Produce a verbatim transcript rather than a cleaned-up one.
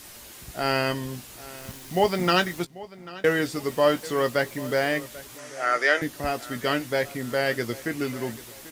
Um, more than ninety percent areas of the boats are a vacuum bag. Uh, the only parts we don't vacuum bag are the fiddly little